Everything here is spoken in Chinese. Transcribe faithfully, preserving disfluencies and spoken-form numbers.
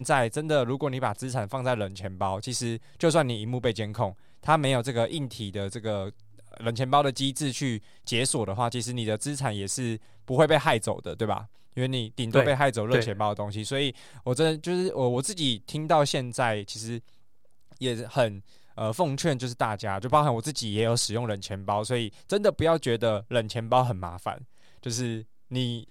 在真的，如果你把资产放在冷钱包，其实就算你萤幕被监控，它没有这个硬体的这个冷钱包的机制去解锁的话，其实你的资产也是不会被害走的，对吧？因为你顶多被害走热钱包的东西，所以我真的就是我我自己听到现在，其实也很呃奉劝就是大家，就包含我自己也有使用冷钱包，所以真的不要觉得冷钱包很麻烦，就是你